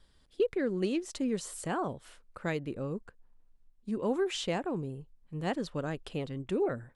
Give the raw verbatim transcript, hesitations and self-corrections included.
"Keep your leaves to yourself," cried the oak. "You overshadow me, and that is what I can't endure."